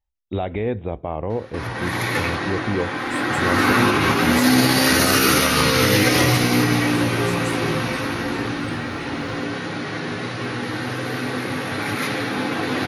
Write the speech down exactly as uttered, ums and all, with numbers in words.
La geedza paro estis en Etiopio.